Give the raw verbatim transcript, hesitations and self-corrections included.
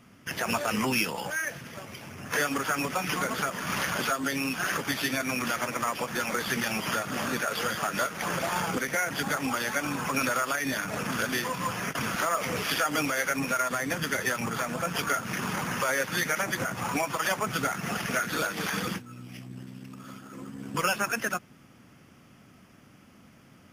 Kecamatan Luyo. Yang bersangkutan juga di samping kebisingan menggunakan knalpot yang racing yang sudah tidak sesuai standar, mereka juga membahayakan pengendara lainnya. Jadi kalau di samping membahayakan pengendara lainnya juga yang bersangkutan juga bahaya sendiri karena juga motornya pun juga tidak jelas. Berdasarkan catatan